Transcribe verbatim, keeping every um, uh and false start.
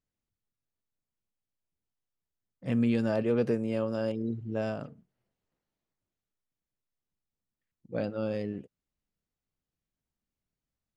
El millonario que tenía una isla, bueno, el,